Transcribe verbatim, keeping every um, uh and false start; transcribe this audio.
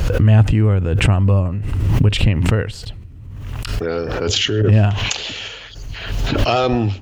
Matthew or the trombone? Which came first? Yeah, that's true. Yeah. Um,